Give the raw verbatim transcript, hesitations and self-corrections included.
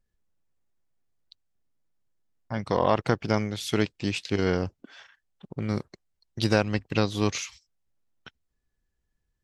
Kanka o arka planda sürekli işliyor ya. Onu gidermek biraz zor.